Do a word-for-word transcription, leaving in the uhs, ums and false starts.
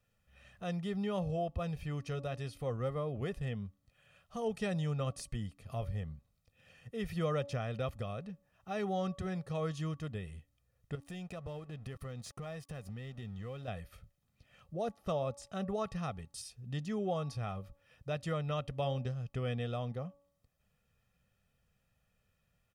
and given you a hope and future that is forever with him, how can you not speak of him? If you are a child of God, I want to encourage you today to think about the difference Christ has made in your life. What thoughts and what habits did you once have that you are not bound to any longer?